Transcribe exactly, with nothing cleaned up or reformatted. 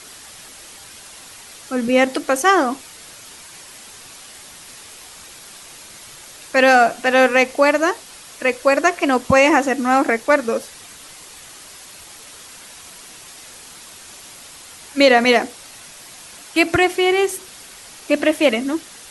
Olvidar tu pasado. Pero, pero recuerda, recuerda que no puedes hacer nuevos recuerdos. Mira, mira. ¿Qué prefieres? ¿Qué prefieres, no?